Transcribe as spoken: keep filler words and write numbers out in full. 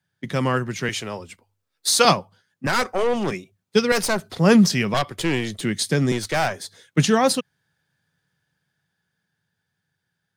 become arbitration eligible. So not only do the Reds have plenty of opportunity to extend these guys, but you're also